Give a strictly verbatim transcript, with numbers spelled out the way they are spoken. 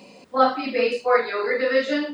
Fluffy Baseboard Yogurt Division.